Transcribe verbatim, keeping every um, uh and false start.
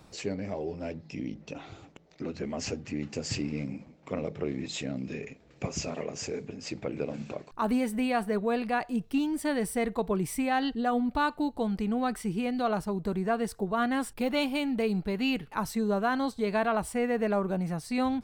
a una actividad. Los demás activistas siguen con la prohibición de pasar a la sede principal de la UNPACU. A diez días de huelga y quince de cerco policial, la UNPACU continúa exigiendo a las autoridades cubanas que dejen de impedir a ciudadanos llegar a la sede de la organización